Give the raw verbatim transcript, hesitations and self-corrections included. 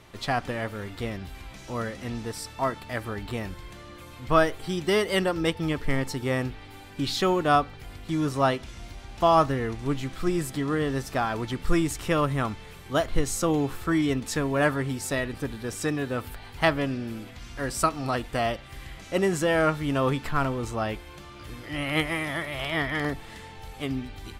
a chapter ever again, or in this arc ever again. But he did end up making an appearance again. He showed up. He was like, "Father, would you please get rid of this guy? Would you please kill him? Let his soul free into whatever he said, into the descendant of heaven," or something like that. And then Zeref, you know, he kind of was like, and